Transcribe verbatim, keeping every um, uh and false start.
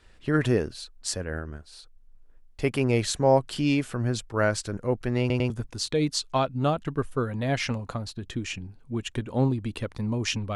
"Here it is," said Aramis, taking a small key from his breast and opening. "That the states ought not to prefer a national constitution which could only be kept in motion by